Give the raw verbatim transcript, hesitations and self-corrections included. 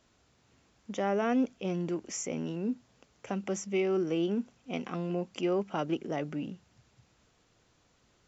Jalan Endut Senin Compassvale Link and Ang Mo Kio Public Library